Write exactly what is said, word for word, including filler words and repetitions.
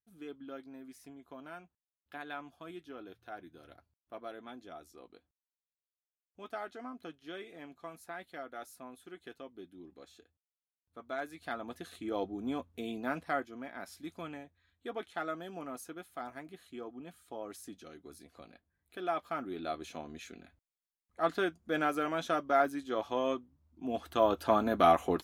وبلاگ نویسی میکنن قلم‌های جالب‌تری دارن و برای من جذابه. مترجمم تا جای امکان سعی کرده از سانسور کتاب به دور باشه و بعضی کلمات خیابونی رو عیناً ترجمه اصلی کنه یا با کلمه مناسب فرهنگ خیابون فارسی جایگزین کنه که لبخند روی لب شما میشونه. البته به نظر من شاید بعضی جاها محتاطانه برخورد